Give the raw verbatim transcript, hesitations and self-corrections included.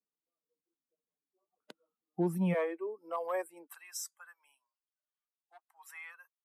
O dinheiro não é de interesse para mim. O poder